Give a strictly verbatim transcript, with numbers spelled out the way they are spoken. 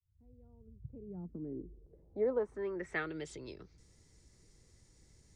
Hey y'all, this is Katie Offerman. You're listening to Sound of Missing You.